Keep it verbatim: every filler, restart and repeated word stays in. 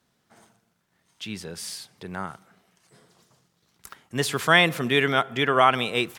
Jesus did not. And this refrain from Deuteronomy eight